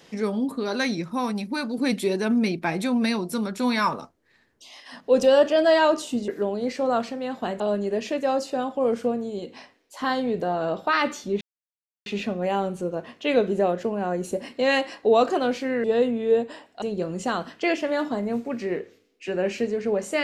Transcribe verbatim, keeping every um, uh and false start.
融合了以后，你会不会觉得美白就没有这么重要了？我觉得真的要取决容易受到身边环境，呃，你的社交圈或者说你参与的话题是什么样子的，这个比较重要一些。因为我可能是源于影响这个身边环境，不止指的是就是我现